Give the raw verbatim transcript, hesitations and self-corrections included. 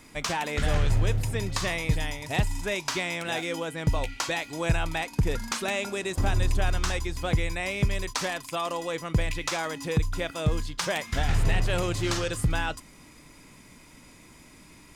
And Cali's always whips and chains. That's a game like it wasn't both. Back when I'm at could slang with his partners, trying to make his fucking name in the traps. All the way from Banchagara to the Kefa Hoochie track. Snatch a hoochie with a smile.